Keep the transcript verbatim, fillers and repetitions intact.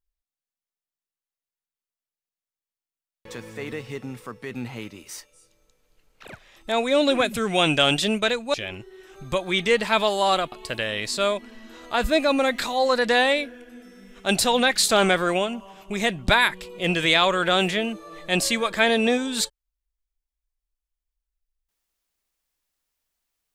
To Theta Hidden Forbidden Hades. Now, we only went through one dungeon, but it was... But we did have a lot up today, so I think I'm gonna call it a day. Until next time, everyone, we head back into the outer dungeon and see what kind of news...